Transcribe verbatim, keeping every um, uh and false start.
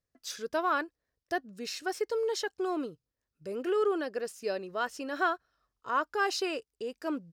श्रुतवान् तत् विश्वसितुं न शक्नोमि, बेङ्गलूरुनगरस्य निवासिनः आकाशे एकं